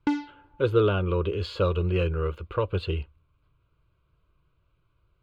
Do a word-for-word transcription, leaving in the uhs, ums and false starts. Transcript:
as the landlord is seldom the owner of the property.